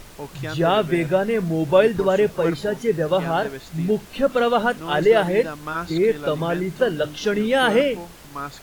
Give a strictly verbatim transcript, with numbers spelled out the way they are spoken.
ज्या वेगाने मोबाईलद्वारे पैशाचे व्यवहार मुख्य प्रवाहात आले आहेत ते कमालीचं लक्षणीय आहे।